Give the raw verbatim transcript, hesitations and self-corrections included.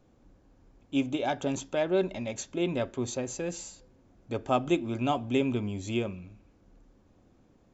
If they are transparent and explain their processes, the public will not blame the museum.